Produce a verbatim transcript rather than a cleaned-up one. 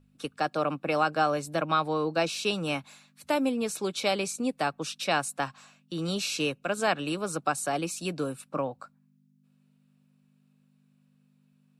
к которым прилагалось дармовое угощение, в Тамельне случались не так уж часто, и нищие прозорливо запасались едой впрок.